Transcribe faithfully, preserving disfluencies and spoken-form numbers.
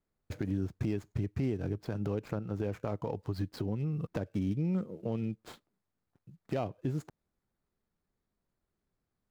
Beispiel dieses P S P P, da gibt es ja in Deutschland eine sehr starke Opposition dagegen und ja, ist es